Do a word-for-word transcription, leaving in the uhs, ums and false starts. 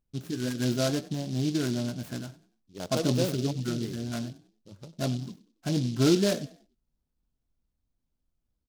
Peki re- rezalet ne? Neyi böyle mesela? Ya tabii Hatta bu tabii. sezon böyle yani. Aha. Ya bu- hani böyle